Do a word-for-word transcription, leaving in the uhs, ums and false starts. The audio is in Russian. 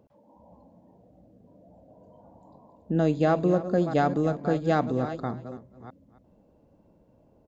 Но яблоко, яблоко, яблоко.